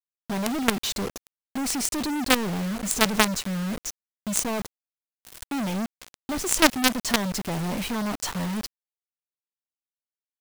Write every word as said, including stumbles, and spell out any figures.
When they had reached it, Lucy stood in the doorway instead of entering it, and said, "Annie, let us take another turn together if you are not tired."